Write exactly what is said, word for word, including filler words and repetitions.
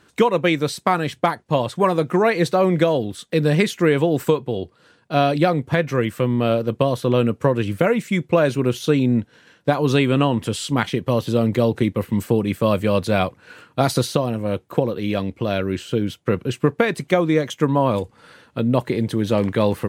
Got to be the Spanish back pass, one of the greatest own goals in the history of all football. Uh, young Pedri from uh, the Barcelona prodigy. Very few players would have seen that was even on to smash it past his own goalkeeper from forty-five yards out. That's a sign of a quality young player who's, who's, pre- who's prepared to go the extra mile and knock it into his own goal from